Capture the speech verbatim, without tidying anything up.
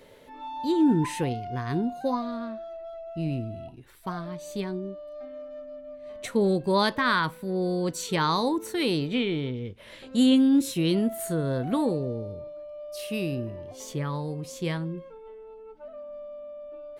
映水兰花雨发香。楚国大夫憔悴日，应寻此路去潇湘。